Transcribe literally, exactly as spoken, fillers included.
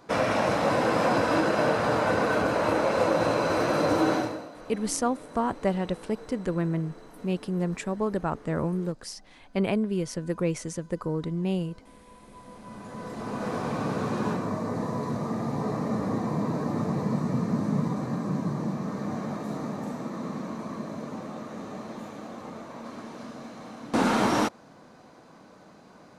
It was self-thought that had afflicted the women, making them troubled about their own looks and envious of the graces of the Golden Maid.